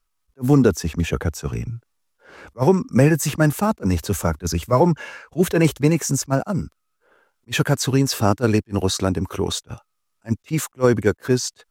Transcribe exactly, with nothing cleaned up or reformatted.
Da wundert sich Mischa Kazerin. »Warum meldet sich mein Vater nicht?« so fragt er sich. »Warum ruft er nicht wenigstens mal an?« Mischa Kazerins Vater lebt in Russland im Kloster. Ein tiefgläubiger Christ,